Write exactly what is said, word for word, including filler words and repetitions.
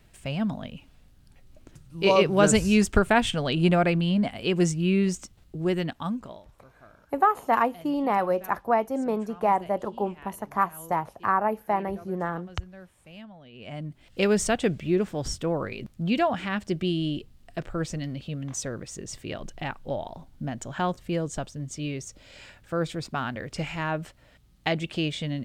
family. It, it wasn't used professionally. You know what I mean? It was used with an uncle. Efallai aeth hi newid ac wedyn mynd I gerdded o gwmpas y castell ar ei phen ei hunan. And it was such a beautiful story. You don't have to be a person in the human services field at all, mental health field, substance use, first responder, to have education and